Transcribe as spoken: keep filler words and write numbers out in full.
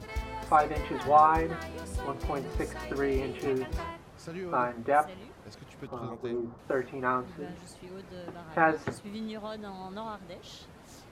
five inches wide, one point six three inches uh, in depth, uh, thirteen ounces. It has